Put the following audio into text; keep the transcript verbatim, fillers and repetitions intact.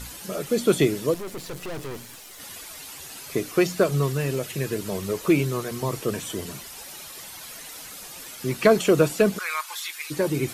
Ma questo sì, voglio che sappiate che questa non è la fine del mondo, qui non è morto nessuno. Il calcio dà sempre la possibilità di